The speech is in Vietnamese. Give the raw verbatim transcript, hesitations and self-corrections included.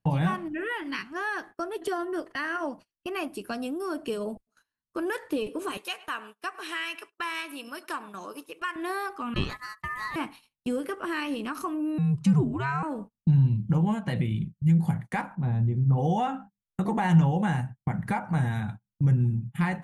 Cái Ủa á. lon nó rất là nặng á, con nít chơi không được đâu. Cái này chỉ có những người kiểu con nít thì cũng phải chắc tầm cấp hai cấp ba thì mới cầm nổi cái chiếc banh á, còn này là dưới cấp hai thì nó không chưa đủ đâu. Ừ, đúng á, tại vì những khoảnh khắc mà những nố á, nó có ba nố mà khoảnh khắc mà mình hai